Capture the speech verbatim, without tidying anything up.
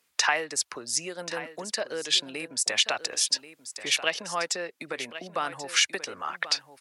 Teil des pulsierenden, Teil des unterirdischen pulsierenden, Lebens der Stadt ist. Wir sprechen heute über den U-Bahnhof Spittelmarkt.